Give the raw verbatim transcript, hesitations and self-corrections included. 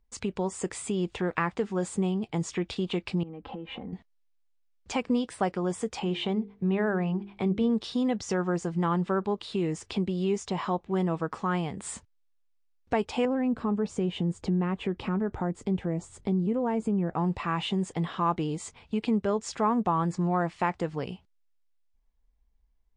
People succeed through active listening and strategic communication. Techniques like elicitation, mirroring, and being keen observers of nonverbal cues can be used to help win over clients. By tailoring conversations to match your counterpart's interests and utilizing your own passions and hobbies, you can build strong bonds more effectively.